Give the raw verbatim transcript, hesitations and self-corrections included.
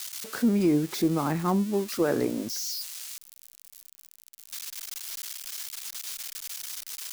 welcome you to my humble dwellings.